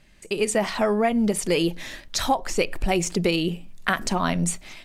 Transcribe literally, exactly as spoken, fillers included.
It is a horrendously toxic place to be at times.